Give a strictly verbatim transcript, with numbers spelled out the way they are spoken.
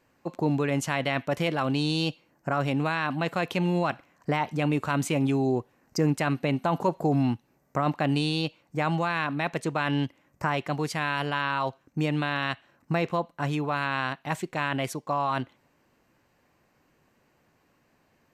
ควบคุมบริเวณชายแดนประเทศเหล่านี้เราเห็นว่าไม่ค่อยเข้มงวดและยังมีความเสี่ยงอยู่จึงจำเป็นต้องควบคุมพร้อมกันนี้ย้ำว่าแม้ปัจจุบันไทยกัมพูชาลาวเมียนมาไม่พบอหิวาแอฟริกาในสุกร